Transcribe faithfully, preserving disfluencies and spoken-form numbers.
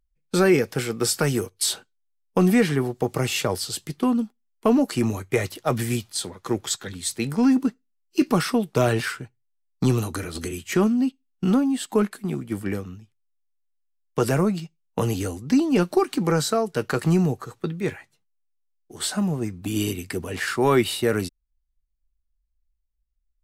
за это же достается». Он вежливо попрощался с питоном, помог ему опять обвиться вокруг скалистой глыбы и пошел дальше, немного разгоряченный, но нисколько не удивленный. По дороге он ел дыни, а корки бросал, так как не мог их подбирать. У самого берега большой серо